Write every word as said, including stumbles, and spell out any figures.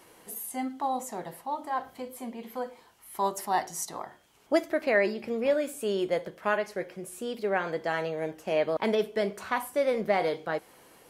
Simple sort of fold up, fits in beautifully, folds flat to store. With Prepera, you can really see that the products were conceived around the dining room table and they've been tested and vetted by